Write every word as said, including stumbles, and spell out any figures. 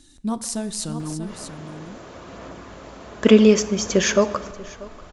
Прелестный стишок.